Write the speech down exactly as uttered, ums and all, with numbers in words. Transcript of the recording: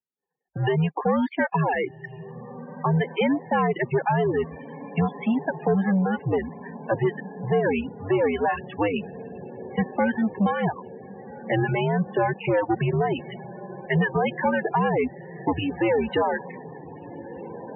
Then you close your eyes. On the inside of your eyelids, you'll see the frozen movements of his very, very last wave, his frozen smile, and the man's dark hair will be light, and his light-colored eyes will be very dark.